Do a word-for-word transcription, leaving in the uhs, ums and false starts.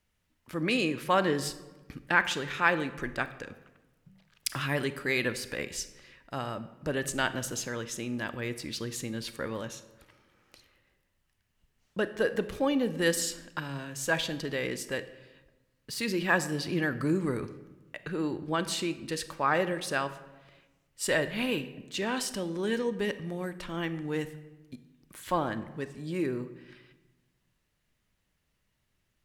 For me, fun is actually highly productive, a highly creative space, uh, but it's not necessarily seen that way. It's usually seen as frivolous. But the, the point of this uh, session today is that Susie has this inner guru who, once she just quieted herself, said, hey, just a little bit more time with fun, with you,